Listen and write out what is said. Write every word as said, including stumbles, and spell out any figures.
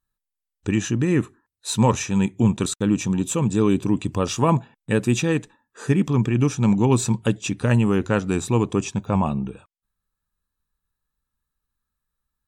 Пришибеев, сморщенный унтер с колючим лицом, делает руки по швам и отвечает хриплым придушенным голосом, отчеканивая каждое слово, точно командуя.